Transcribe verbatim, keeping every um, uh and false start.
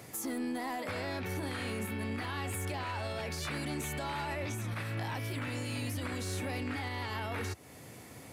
Tonight airplanes in the night sky like shooting stars. I could really use a wish right now.